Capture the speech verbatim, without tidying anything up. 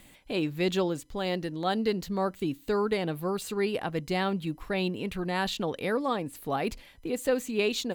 A vigil is planned in London to mark the third anniversary of a downed Ukraine International Airlines flight. The Association